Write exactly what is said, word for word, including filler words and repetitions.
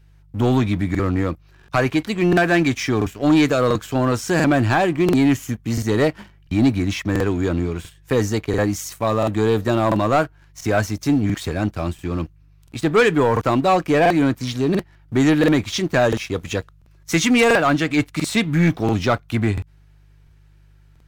Dolu gibi görünüyor. Hareketli günlerden geçiyoruz. on yedi Aralık sonrası hemen her gün yeni sürprizlere, yeni gelişmelere uyanıyoruz. Fezlekeler, istifalar, görevden almalar, siyasetin yükselen tansiyonu. İşte böyle bir ortamda halk yerel yöneticilerini belirlemek için tercih yapacak. Seçim yerel ancak etkisi büyük olacak gibi.